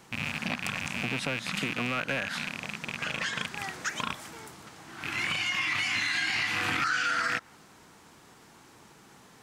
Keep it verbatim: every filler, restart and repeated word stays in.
I decided to keep them like this.